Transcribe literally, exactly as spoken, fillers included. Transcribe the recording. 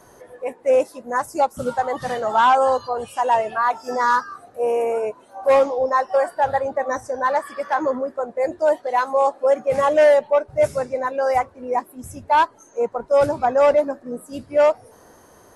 Este gimnasio absolutamente renovado, con sala de máquinas, eh, con un alto estándar internacional, así que estamos muy contentos, esperamos poder llenarlo de deporte, poder llenarlo de actividad física, eh, por todos los valores, los principios.